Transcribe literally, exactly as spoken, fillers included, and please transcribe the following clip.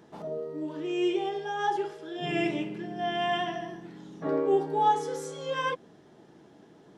Où riait l'azur frais et clair, pourquoi ce ciel